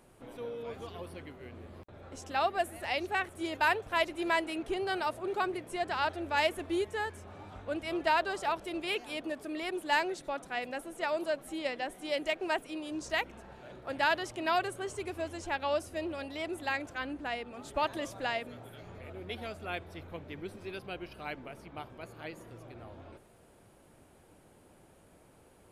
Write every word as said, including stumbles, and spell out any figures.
So, so außergewöhnlich. Ich glaube, es ist einfach die Bandbreite, die man den Kindern auf unkomplizierte Art und Weise bietet und eben dadurch auch den Weg ebnet zum lebenslangen Sporttreiben. Das ist ja unser Ziel, dass die entdecken, was in ihnen steckt und dadurch genau das Richtige für sich herausfinden und lebenslang dranbleiben und sportlich bleiben. Wenn du nicht aus Leipzig kommst, müssen Sie das mal beschreiben, was Sie machen. Was heißt das genau?